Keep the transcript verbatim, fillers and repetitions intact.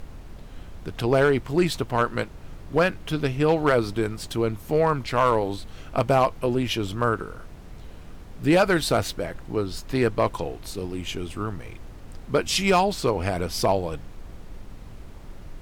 The Tulare Police Department went to the Hill residence to inform Charles about Alicia's murder. The other suspect was Thea Buchholz, Alicia's roommate, but she also had a solid